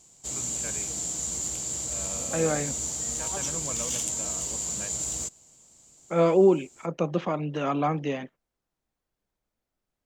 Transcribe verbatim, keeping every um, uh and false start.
فلوس مشاريع. ايوه ايوه. مش عارف تعملهم ولا اقول لك الوصفه بتاعتهم؟ اقول حتى تضيف عند على اللي عندي يعني.